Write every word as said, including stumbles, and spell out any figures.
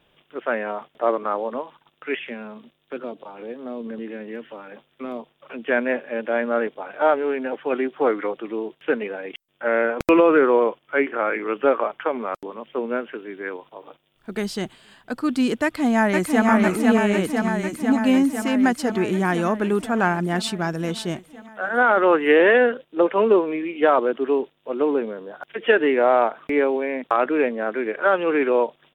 သက်ဆိုင်ရာသာသနာပေါ့နော်ခရစ်ယာန်ဘက်ကပါတယ်နောက်မြေကန်ရဲပါတယ်နောက်ကျန်တဲ့အတိုင်းသားတွေပါတယ်အဲ့အမျိုးတွေနဲ့ဖွဲ့လေးဖွဲ့ပြီးတော့သူတို့စစ်နေတာအဲအခုလို့ဆိုတော့အဲ့ခါ result ကထွက်မလာဘူးနော်စုံစမ်းစစ်ဆေးသေးပေါ့ဟုတ်ကဲ့ဟုတ်ကဲ့ရှင်အခုဒီအသက်ခံရတဲ့ဆရာမနဲ့ဆရာမရဲ့ဆရာမရဲ့မူကင်းစေးမှတ်ချက်တွေအရာရောဘယ်လိုထွက်လာတာများရှိပါသလဲရှင်အဲ့ဒါတော့ရဲလုံထုံးလုံနည်းရပဲသူတို့လုပ်လိမ့်မယ်များအချက်တွေကဒီအဝင်ဘာတွေ့တယ်ညာတွေ့တယ်အဲ့အမျိုးတွေတော့